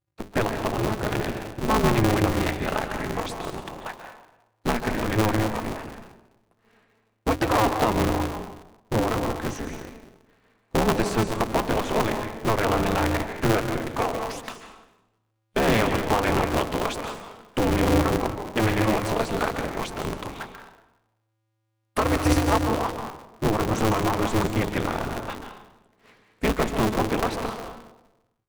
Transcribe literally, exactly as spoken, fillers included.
Pelottavan näköinen, vaan meni muina miehiä lääkärin vastaanotolle. Lääkäri oli nuori jokainen. Voitteko auttaa minua? Nuorella kysyi. Huomatessaan kuka potilas oli, norjalainen lääkäri pyörtyi kauhusta. Ei ollut valinnut potilasta, tuumi Uuranko ja meni ruotsalaisen lääkärin vastaanotolle. Tarvitsisit apua, Uuranko sanoi mahdollisimman kiltillä äänellä. Vilkaistuin potilasta.